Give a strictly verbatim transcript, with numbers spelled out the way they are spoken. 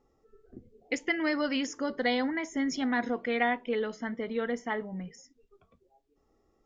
Este nuevo disco trae una esencia más rockera que los anteriores álbumes.